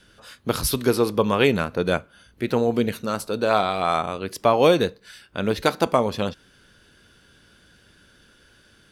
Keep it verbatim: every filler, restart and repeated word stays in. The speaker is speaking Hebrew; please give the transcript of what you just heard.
בחסות גזוז במרינה, אתה יודע. פתאום רובי נכנס, אתה יודע, הרצפה רועדת. אני לא אשכח את הפעם ראשונה.